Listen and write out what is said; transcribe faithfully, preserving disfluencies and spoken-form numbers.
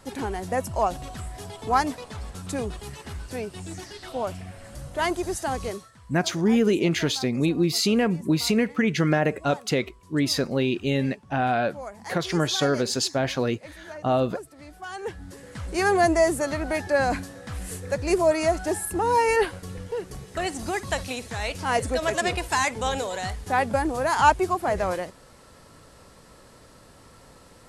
उठाना है, that's all. One, two, three, four. Try and keep your stomach in. That's really interesting. We we've seen a we've seen a pretty dramatic uptick recently in uh, customer service, especially of. Even when there's a little bit uh, तकलीफ हो रही है, just smile. But it's good तकलीफ, right? हाँ, it's good. इसका मतलब है कि fat burn हो रहा है. Fat burn हो रहा है, आप ही को फायदा हो रहा है.